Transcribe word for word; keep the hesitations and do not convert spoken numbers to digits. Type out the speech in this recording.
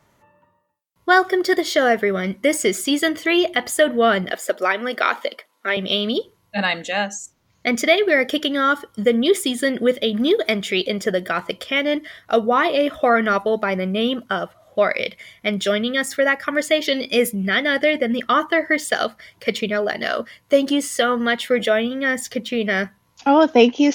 Welcome to the show, everyone. This is Season three, Episode one of Sublimely Gothic. I'm Amy. And I'm Jess. And today we are kicking off the new season with a new entry into the Gothic canon, a Y A horror novel by the name of Horrid. And joining us for that conversation is none other than the author herself, Katrina Leno. Thank you so much for joining us, Katrina. Oh, thank you